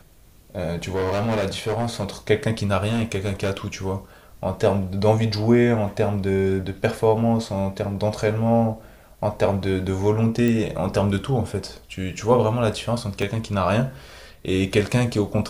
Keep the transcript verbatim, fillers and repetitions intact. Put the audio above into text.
Euh, tu vois vraiment la différence entre quelqu'un qui n'a rien et quelqu'un qui a tout, tu vois. En termes d'envie de jouer, en termes de, de performance, en termes d'entraînement, en termes de, de volonté, en termes de tout en fait. Tu, tu vois vraiment la différence entre quelqu'un qui n'a rien et quelqu'un qui au contraire